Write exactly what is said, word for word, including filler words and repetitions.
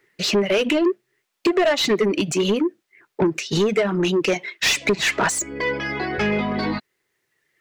Regeln, überraschenden Ideen und jeder Menge Spielspaß.